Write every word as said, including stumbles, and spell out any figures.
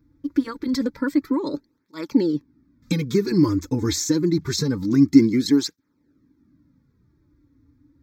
You'd be open to the perfect role, like me. In a given month, over seventy percent of LinkedIn users